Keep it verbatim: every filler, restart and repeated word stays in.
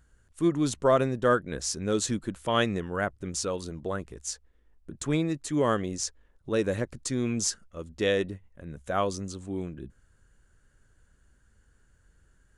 Food was brought in the darkness, and those who could find them wrapped themselves in blankets. Between the two armies lay the hecatombs of dead and the thousands of wounded.